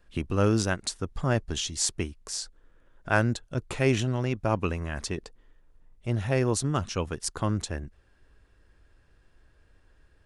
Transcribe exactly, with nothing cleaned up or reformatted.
He blows at the pipe as she speaks, and, occasionally bubbling at it, inhales much of its content.